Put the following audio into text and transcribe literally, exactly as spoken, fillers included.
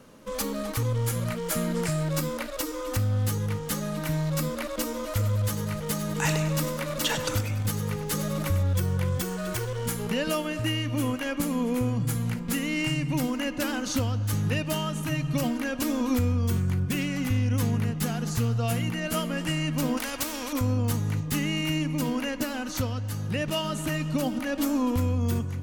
دلم دیوونه بود دیوونه تر شد لباس کهنه بود بیرونه تر شد آی دلم دیوونه بود دیوونه تر شد لباس کهنه بود